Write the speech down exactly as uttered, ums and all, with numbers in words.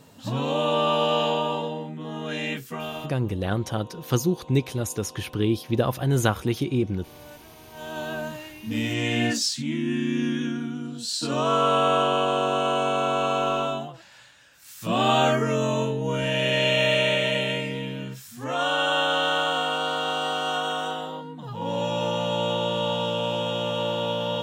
Gang gelernt hat, versucht Niklas das Gespräch wieder auf eine sachliche Ebene. Miss you so far away from home.